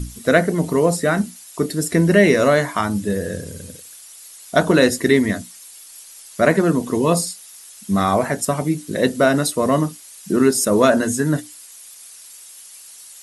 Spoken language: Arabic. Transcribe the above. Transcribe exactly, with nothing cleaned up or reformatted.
كنت راكب ميكروباص يعني، كنت في اسكندرية رايح عند آكل آيس كريم يعني. فراكب الميكروباص مع واحد صاحبي، لقيت بقى ناس ورانا بيقولوا للسواق نزلنا